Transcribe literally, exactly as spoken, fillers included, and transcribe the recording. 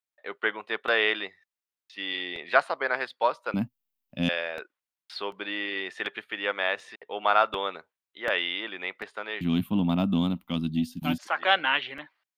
eu perguntei pra ele se, já sabendo a resposta, né, eh, sobre se ele preferia Messi ou Maradona. E aí ele nem pestanejou. Ele falou Maradona por causa disso, Tá de disso. sacanagem, né?